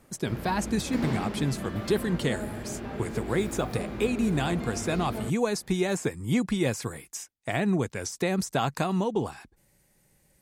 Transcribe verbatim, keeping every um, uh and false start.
and fastest shipping options from different carriers, with rates up to eighty-nine percent off U S P S and U P S rates, and with the Stamps dot com mobile app.